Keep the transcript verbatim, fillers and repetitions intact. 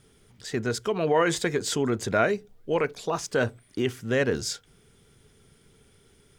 See this, got my Warriors ticket sorted today. What a cluster if that is.